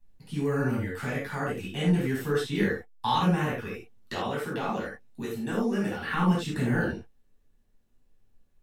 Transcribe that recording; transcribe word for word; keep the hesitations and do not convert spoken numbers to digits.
you earn on your credit card at the end of your first year, automatically, dollar for dollar, with no limit on how much you can earn.